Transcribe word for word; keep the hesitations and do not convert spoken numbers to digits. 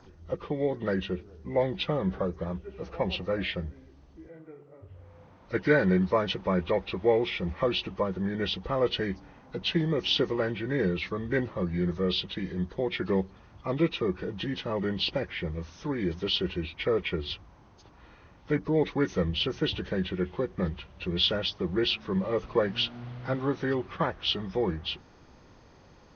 a coordinated, long-term programme of conservation. Again invited by Doctor Walsh and hosted by the municipality, a team of civil engineers from Minho University in Portugal undertook a detailed inspection of three of the city's churches. They brought with them sophisticated equipment to assess the risk from earthquakes and reveal cracks and voids